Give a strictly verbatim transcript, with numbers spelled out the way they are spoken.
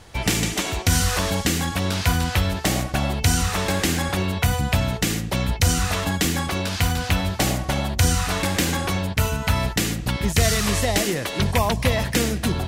Miséria, miséria, em qualquer canto.